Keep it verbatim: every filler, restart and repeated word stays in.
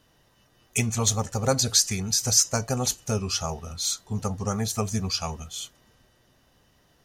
Entre els vertebrats extints destaquen els pterosaures, contemporanis dels dinosaures.